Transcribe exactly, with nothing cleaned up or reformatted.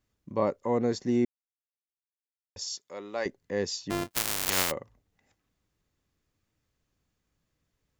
But honestly, as alike as you are.